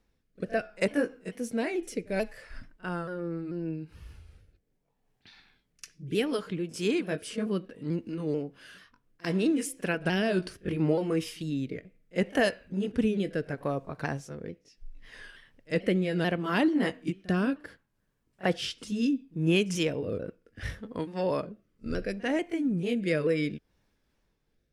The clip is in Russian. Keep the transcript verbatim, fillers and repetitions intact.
Это, это, это знаете, как эм, белых людей вообще вот, ну, они не страдают в прямом эфире. Это не принято такое показывать. Это ненормально, и так почти не делают. Вот. Но когда это не белые люди,